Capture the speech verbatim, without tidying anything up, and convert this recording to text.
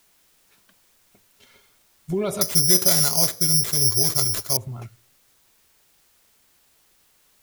Wohlers absolvierte eine Ausbildung zum Großhandelskaufmann.